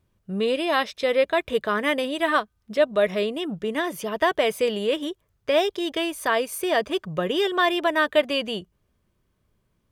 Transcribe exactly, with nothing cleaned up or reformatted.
मेरे आश्चर्य का ठिकाना नहीं रहा जब बढ़ई ने बिना ज़्यादा पैसे लिए ही तय की गई साइज़ से अधिक बड़ी अलमारी बनाकर दे दी।